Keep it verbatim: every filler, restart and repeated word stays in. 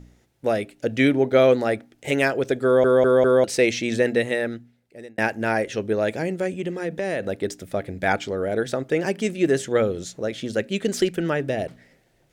Like, a dude will go and, like, hang out with a girl, girl, girl, say she's into him, and then that night she'll be like, I invite you to my bed. Like, it's the fucking Bachelorette or something. I give you this rose. Like, she's like, you can sleep in my bed.